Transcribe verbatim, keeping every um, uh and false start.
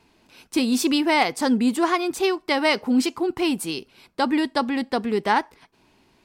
제이십이 회 전 미주 한인체육대회 공식 홈페이지 더블유 더블유 더블유 닷